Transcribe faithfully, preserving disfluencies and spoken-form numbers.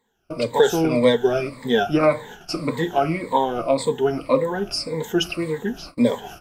The Christian also, Web run? Yeah. Yeah. So, but did, are you uh, also doing other rights in the first three degrees? No.